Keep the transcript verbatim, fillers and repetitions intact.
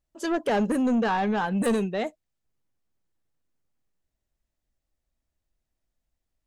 번째밖에 안 됐는데 알면 안 되는데?